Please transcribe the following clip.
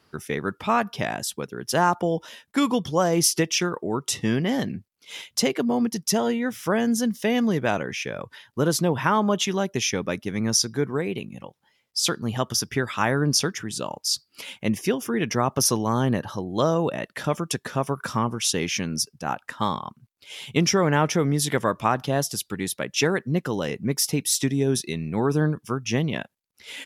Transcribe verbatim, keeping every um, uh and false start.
your favorite podcasts, whether it's Apple, Google Play, Stitcher, or TuneIn. Take a moment to tell your friends and family about our show. Let us know how much you like the show by giving us a good rating. It'll certainly help us appear higher in search results. And feel free to drop us a line at hello at cover to cover conversations dot com. Intro and outro music of our podcast is produced by Jarrett Nicolay at Mixtape Studios in Northern Virginia.